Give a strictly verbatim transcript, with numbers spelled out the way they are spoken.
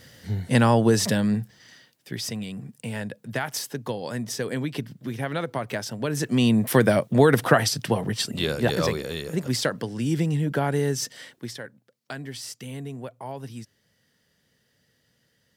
mm. in all wisdom through singing. And that's the goal. And so, and we could, we could have another podcast on what does it mean for the word of Christ to dwell richly. Yeah, yeah, yeah, oh, like, yeah, yeah. I think we start believing in who God is. We start understanding what all that he's